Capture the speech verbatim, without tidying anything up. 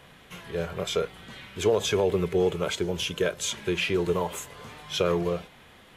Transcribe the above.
Yeah, that's it. There's one or two holding the board, and actually once she gets the shielding off. So uh,